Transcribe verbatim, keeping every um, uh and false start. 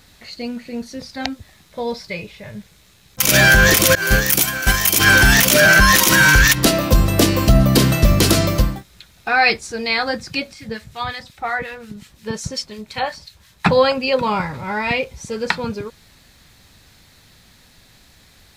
extinguishing system, pull station. Alright, so now let's get to the funnest part of the system test, pulling the alarm. Alright, so this one's a